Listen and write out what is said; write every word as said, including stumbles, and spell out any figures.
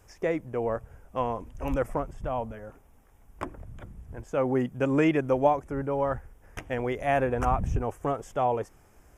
escape door um, on their front stall there. And so we deleted the walk-through door and we added an optional front stall